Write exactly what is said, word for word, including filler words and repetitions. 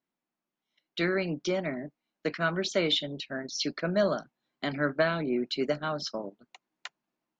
During dinner, the conversation turns to Camilla and her value to the household.